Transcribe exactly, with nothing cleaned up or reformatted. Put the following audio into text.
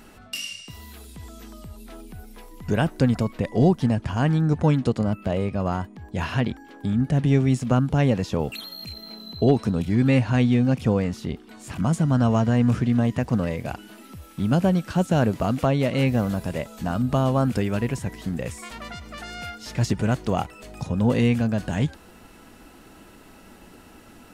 ブラッドにとって大きなターニングポイントとなった映画はやはりインタビュー・ウィズ・ヴァンパイアでしょう。多くの有名俳優が共演し、さまざまな話題も振りまいたこの映画、未だに数あるヴァンパイア映画の中でナンバーワンと言われる作品です。しかしブラッドはこの映画が大